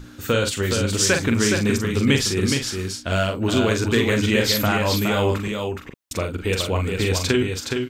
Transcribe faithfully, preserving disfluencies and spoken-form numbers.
The first reason. First the second reason, reason is that the missus, the missus uh, was always uh, was a big M G S fan on the old, the old, like the P S one, the P S two.